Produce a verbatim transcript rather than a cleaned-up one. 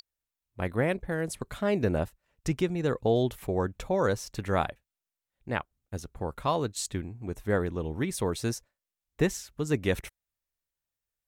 My grandparents were kind enough to give me their old Ford Taurus to drive. Now, as a poor college student with very little resources, this was a gift.